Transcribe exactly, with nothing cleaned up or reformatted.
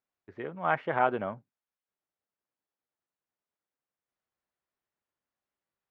Eu não acho errado não.